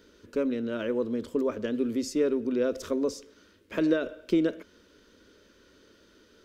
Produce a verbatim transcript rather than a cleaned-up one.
كاملين، عوض ما يدخل واحد عنده الفيسير ويقول لي هاك تخلص بحال كاينه